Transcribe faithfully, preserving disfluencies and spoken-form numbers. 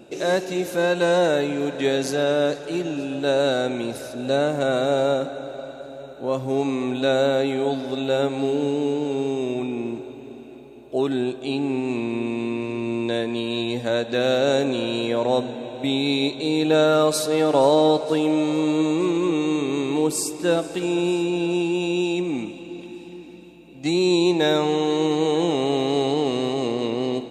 فلا يجزى إلا مثلها وهم لا يظلمون قل إنني هداني ربي إلى صراط مستقيم دينا